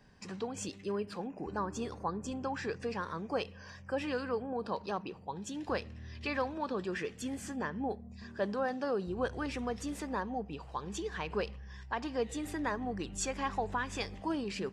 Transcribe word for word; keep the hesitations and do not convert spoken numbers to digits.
的东西，因为从古到今，黄金都是非常昂贵。可是有一种木头要比黄金贵，这种木头就是金丝楠木。很多人都有疑问，为什么金丝楠木比黄金还贵？把这个金丝楠木给切开后，发现贵是有